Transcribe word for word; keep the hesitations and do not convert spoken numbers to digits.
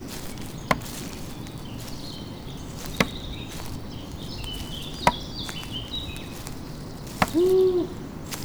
Woo.